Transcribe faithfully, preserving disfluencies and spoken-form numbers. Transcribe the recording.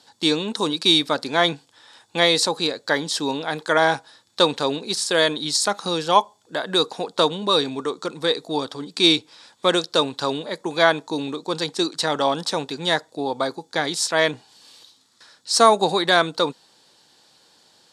tiếng Thổ Nhĩ Kỳ và tiếng Anh. Ngay sau khi hạ cánh xuống Ankara, Tổng thống Israel Isaac Herzog đã được hộ tống bởi một đội cận vệ của Thổ Nhĩ Kỳ và được Tổng thống Erdogan cùng đội quân danh dự chào đón trong tiếng nhạc của bài quốc ca Israel. Sau cuộc hội đàm, Tổng